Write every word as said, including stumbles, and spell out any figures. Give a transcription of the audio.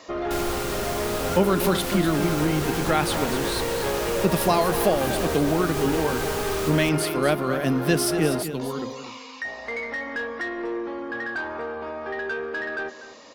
Over in First Peter, we read that the grass withers, that the flower falls, but the word of the Lord remains forever, and this is the word of God.